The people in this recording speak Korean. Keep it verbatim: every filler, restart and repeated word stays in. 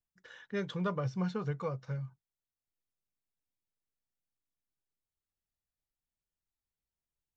그냥 정답 말씀하셔도 될 것 같아요.